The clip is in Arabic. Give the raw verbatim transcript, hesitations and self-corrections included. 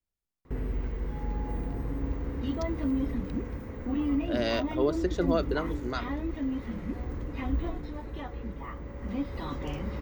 آه هو السكشن هو بناخده في المعمل.